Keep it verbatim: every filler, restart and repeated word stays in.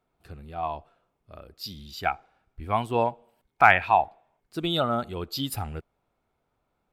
可能要呃记一下。比方说代号这边有呢有机场的